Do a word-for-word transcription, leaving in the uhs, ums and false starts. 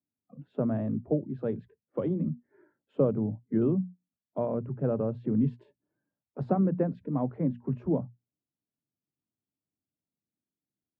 som er en pro-israelsk forening, så er du jøde, og du kalder dig også zionist. Og sammen med dansk og marokkansk kultur,